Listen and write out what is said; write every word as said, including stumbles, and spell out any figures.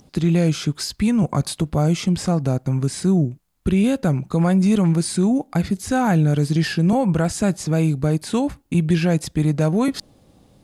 стреляющих в спину отступающим солдатам ВСУ. При этом командирам ВСУ официально разрешено бросать своих бойцов и бежать с передовой в